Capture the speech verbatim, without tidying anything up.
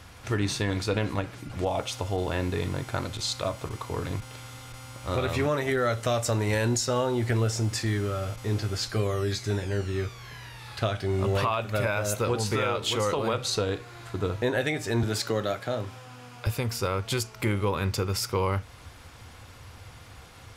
pretty soon, because I didn't like watch the whole ending. I kind of just stopped the recording. But um, if you want to hear our thoughts on the end song, you can listen to uh, Into the Score. We just did an interview talking a podcast about that, that what's will be the, out shortly. What's the website for the? And I think it's into the score dot com. I think so. Just Google Into the Score.